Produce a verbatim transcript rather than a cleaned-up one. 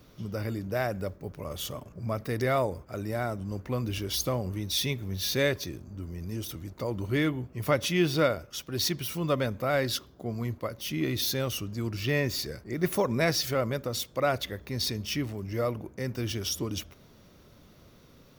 da realidade da população. O material aliado no plano de gestão vinte e cinco, vinte e sete do ministro Vital do Rego enfatiza os princípios fundamentais como empatia e senso de urgência. Ele fornece ferramentas práticas que incentivam o diálogo entre gestores